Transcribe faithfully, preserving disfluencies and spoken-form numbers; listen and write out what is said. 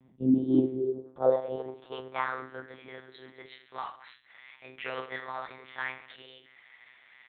In the evening, Pelagius came down from the hills with his flocks, and drove them all inside the cave.